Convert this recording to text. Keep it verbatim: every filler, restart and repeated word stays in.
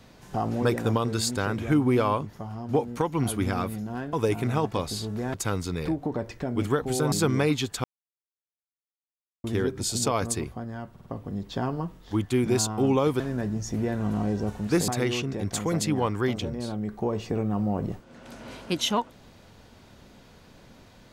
make them understand who we are, what problems we have, how they can help us. Tanzania, with representatives a major task here at the society. We do this all over this station in twenty-one regions. It shocked